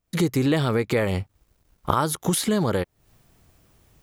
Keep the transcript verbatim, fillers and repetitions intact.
घेतिल्लें हावें केळें, आज कुसलें मरे.